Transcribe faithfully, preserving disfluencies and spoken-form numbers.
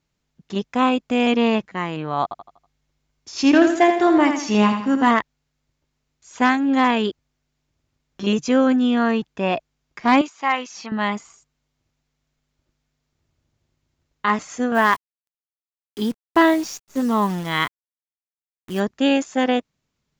議会定例会を城里町役場さんがい議場において開催します。明日は一般質問が予定され